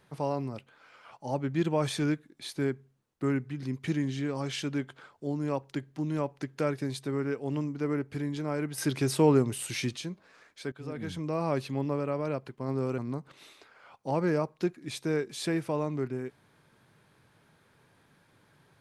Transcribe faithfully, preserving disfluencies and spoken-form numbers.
falan var. Abi bir başladık işte, böyle bildiğim pirinci haşladık, onu yaptık, bunu yaptık derken işte böyle onun bir de böyle pirincin ayrı bir sirkesi oluyormuş sushi için. İşte kız Hmm. arkadaşım daha hakim, onunla beraber yaptık, bana da öğrendi. Abi yaptık işte şey falan böyle